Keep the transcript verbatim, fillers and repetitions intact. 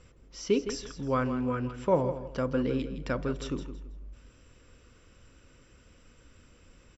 six one one four eight eight two two.